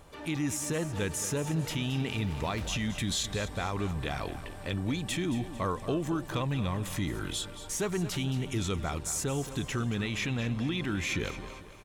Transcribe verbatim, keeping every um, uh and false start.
It is said that seventeen invites you to step out of doubt, and we too are overcoming our fears. seventeen is about self-determination and leadership.